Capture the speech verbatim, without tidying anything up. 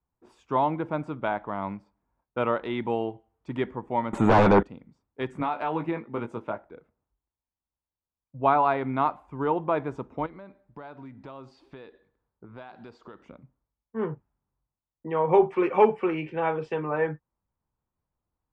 strong defensive backgrounds that are able to get performances out of their teams. It's not elegant, but it's effective. While I am not thrilled by this appointment, Bradley does fit that description. Hmm. You know, hopefully, hopefully he can have a similar